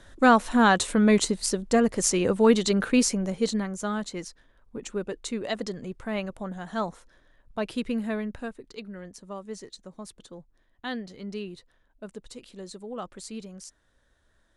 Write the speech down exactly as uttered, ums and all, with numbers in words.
Ralph had, from motives of delicacy, avoided increasing the hidden anxieties, which were but too evidently preying upon her health, by keeping her in perfect ignorance of our visit to the hospital, and, indeed, of the particulars of all our proceedings.